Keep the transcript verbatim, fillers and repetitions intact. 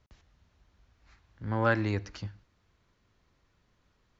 малолетки